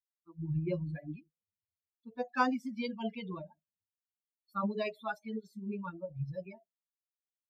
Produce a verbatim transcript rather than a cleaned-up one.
मुहैया हो जाएंगी। तो तत्काल इसे जेल बल के द्वारा सामुदायिक स्वास्थ्य केंद्र सिवनी मालवा भेजा गया।